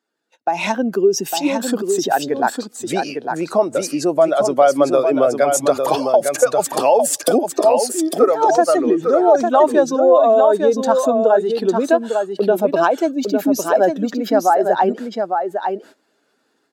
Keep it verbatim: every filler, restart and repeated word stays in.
bei Herrengröße vierundvierzig angelangt. Wie, angelangt. Wie kommt das? Wie, Wieso wann? Also weil man da immer den ganzen Tag drauf drauf drauf sieht? Oder was ist da los? Ich laufe ja so jeden Tag fünfunddreißig Kilometer und da verbreitern sich die Füße aber glücklicherweise ein